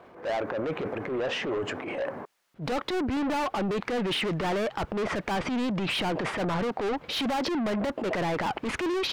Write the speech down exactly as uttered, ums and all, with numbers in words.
तैयार करने की प्रक्रिया शुरू हो चुकी है। डॉक्टर भीमराव अंबेडकर विश्वविद्यालय अपने सतासीवें दीक्षांत समारोह को शिवाजी मंडप में कराएगा। इसके लिए